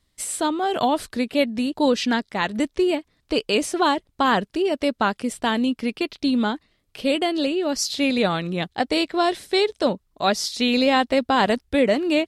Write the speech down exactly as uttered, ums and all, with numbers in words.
summer of cricket ਦੀ ਘੋਸ਼ਣਾ ਕਰ ਦਿੱਤੀ ਹੈ ਤੇ ਇਸ ਵਾਰ ਭਾਰਤੀ ਅਤੇ ਪਾਕਿਸਤਾਨੀ ਕ੍ਰਿਕਟ ਟੀਮਾਂ ਖੇਡਣ ਲਈ ਆਸਟ੍ਰੇਲੀਆ ਆਉਣਗੀਆਂ ਅਤੇ ਇੱਕ ਵਾਰ ਫਿਰ ਤੋਂ ਆਸਟ੍ਰੇਲੀਆ ਅਤੇ ਭਾਰਤ ਭਿੜਨਗੇ